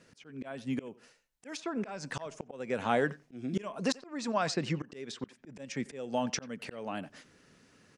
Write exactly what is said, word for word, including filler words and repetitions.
certain guys, and you go, there's certain guys in college football that get hired. Mm-hmm. You know, this is the reason why I said Hubert Davis would eventually fail long-term at Carolina.